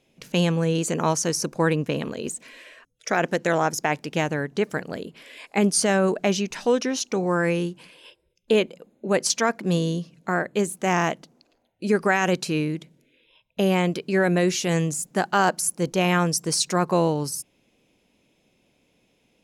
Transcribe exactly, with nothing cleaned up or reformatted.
families and also supporting families try to put their lives back together differently. And so as you told your story, it what struck me are, is that your gratitude and your emotions, the ups, the downs, the struggles,